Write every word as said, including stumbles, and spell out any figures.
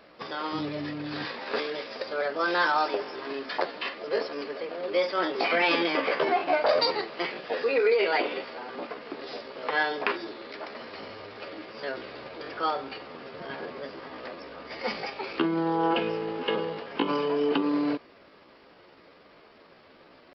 So it's sort of, well, not all these. I mean, well, this one in particular. This one's brand new. We really like this song. Um, so it's called. Uh, this one.